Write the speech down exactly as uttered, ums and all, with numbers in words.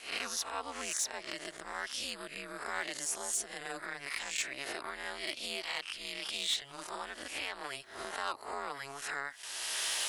It was probably expected that the Marquis would be regarded as less of an ogre in the country if it were known that he had had communication with one of the family without quarreling with her.